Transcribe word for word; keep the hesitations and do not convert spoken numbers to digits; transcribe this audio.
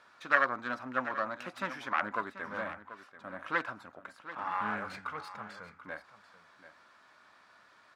치다가 던지는 삼 점보다는 캐치앤슛이 많을 거기 때문에 저는 클레이 탐슨을 꼽겠습니다. 아, 음. 역시 클러치 탐슨. 네.